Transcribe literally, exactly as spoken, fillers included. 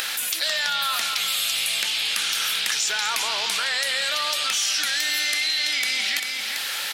I'm a man.